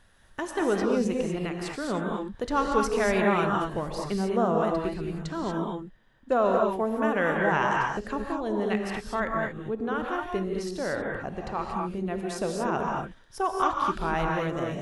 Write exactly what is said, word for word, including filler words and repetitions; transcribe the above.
As there was music in the next room, the talk was carried on, of course, in a low and becoming tone, though, for the matter of that, the couple in the next apartment would not have been disturbed had the talking been ever so loud, so occupied were they